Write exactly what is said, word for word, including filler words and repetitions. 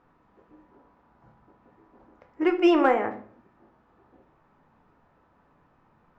Любимая.